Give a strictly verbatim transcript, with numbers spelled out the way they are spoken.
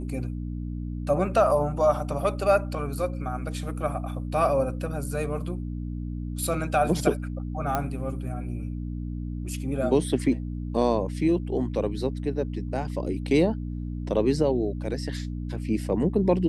كده. طب وانت او بقى، طب احط بقى الترابيزات، ما عندكش فكرة احطها او ارتبها ازاي برضو؟ خصوصا ان انت عارف بص مساحة البلكونة عندي برضو يعني مش كبيرة قوي. بص في اه في اطقم ترابيزات كده بتتباع في ايكيا، ترابيزة وكراسي خفيفة، ممكن برضو